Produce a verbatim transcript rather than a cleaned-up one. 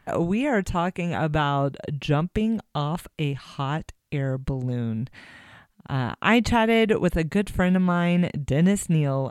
We are talking about jumping off a hot air balloon. Uh, I chatted with a good friend of mine, Dennis Neal,